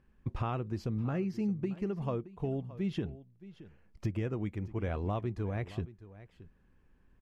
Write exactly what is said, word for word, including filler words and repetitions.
part of this amazing beacon of hope called Vision. Together we can put our love into action.